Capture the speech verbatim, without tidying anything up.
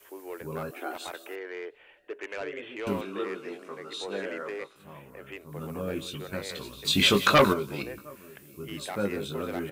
fútbol en una, una parque de, de primera división, de, de un equipo de élite, en fin, pues bueno, la ilusión es... He shall cover thee with his feathers and under